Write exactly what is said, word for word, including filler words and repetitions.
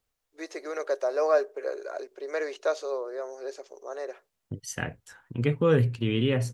viste que uno cataloga al, al primer vistazo, digamos, de esa manera. Exacto. ¿En qué juego describirías